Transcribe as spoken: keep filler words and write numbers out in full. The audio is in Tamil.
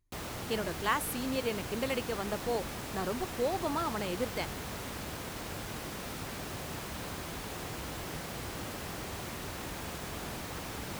என்னோட கிளாஸ் சீனியர் என்னை கிண்டல் அடிக்க வந்தப்போ நான் ரொம்ப கோபமா அவனை எதிர்த்தேன்.